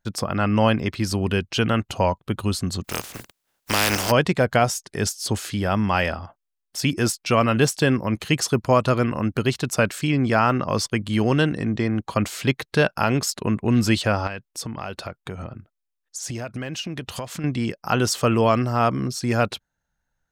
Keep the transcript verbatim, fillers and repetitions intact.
zu einer neuen Episode Gin and Talk begrüßen zu dürfen. Mein heutiger Gast ist Sophia Meyer. Sie ist Journalistin und Kriegsreporterin und berichtet seit vielen Jahren aus Regionen, in denen Konflikte, Angst und Unsicherheit zum Alltag gehören. Sie hat Menschen getroffen, die alles verloren haben. Sie hat